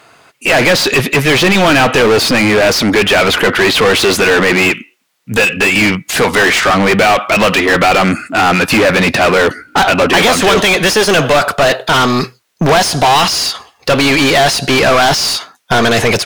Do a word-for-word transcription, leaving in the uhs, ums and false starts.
Yeah, I guess if, if there's anyone out there listening who has some good JavaScript resources that are maybe that, that you feel very strongly about, I'd love to hear about them. Um, if you have any, Tyler, I'd love to hear I guess one too. thing, this isn't a book, but um, Wes Bos, W E S B O S, um, and I think it's